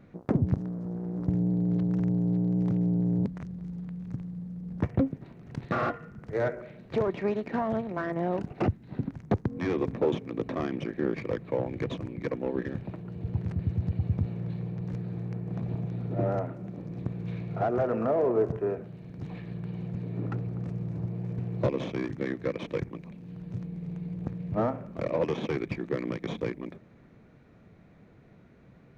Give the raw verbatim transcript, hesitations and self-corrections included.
Yeah. George Reedy calling, line O. Neither the Post nor the Times are here. Should I call and get some, get them over here? Uh, I'd let them know that, uh... I'll just say you've got a statement. Huh? I'll just say that you're going to make a statement.